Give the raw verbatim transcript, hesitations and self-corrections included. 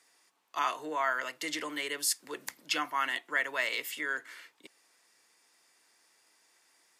uh, who are like digital natives would jump on it right away. If you're